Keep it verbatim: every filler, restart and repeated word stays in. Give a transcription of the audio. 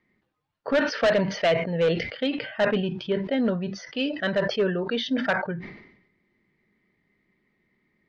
Kurz vor dem Zweiten Weltkrieg habilitierte Nowitzki an der Theologischen Fakultät